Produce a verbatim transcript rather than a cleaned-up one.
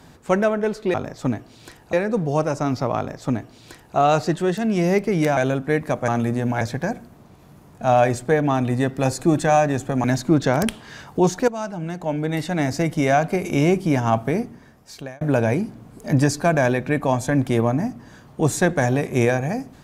Fundamentals clear है, सुने यानी तो बहुत आसान सवाल है। सुने सिचुएशन ये है कि ये पैरेलल प्लेट का मान लीजिए माइसेटर, इस पे मान लीजिए प्लस क्यू चार्ज, इस पे माइनस क्यू चार्ज। उसके बाद हमने कॉम्बिनेशन ऐसे किया कि एक यहाँ पे स्लैब लगाई जिसका डाइलेक्ट्रिक कांस्टेंट के वन है, उससे पहले एयर है,